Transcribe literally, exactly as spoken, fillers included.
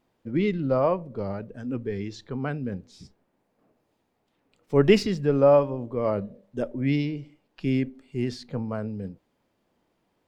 we love God and obey His commandments. For this is the love of God, that we keep His commandment.